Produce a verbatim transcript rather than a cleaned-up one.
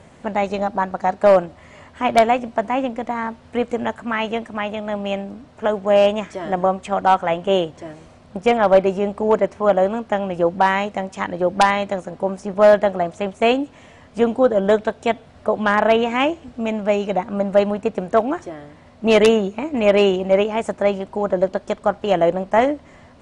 bên đây chừng bàn bạc cát cồn hay đây lấy bên tay chừng cái ta prep thêm là khmai chừng khmai chừng là miền phơi về nha là bom cho đo lại kì chừng ở vậy để dương cua để thua lớn nâng tăng là dầu bay tăng chặn là dầu bay tăng sản công silver tăng làm xem xén dương cua từ lược thực chất cậu Marie hay mình vây cái đã mình vây mũi tiết chấm tung á neri neri neri hay sợi dây cua từ lược thực chất con pìa lớn nâng tới